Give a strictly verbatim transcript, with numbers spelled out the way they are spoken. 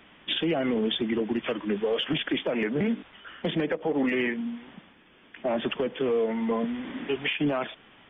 ისე ანუ ესე იგი როგორ ითარგმნება ზღვის კრისტალები ეს მეტაფორული ასე ვთქვათ შინაარსი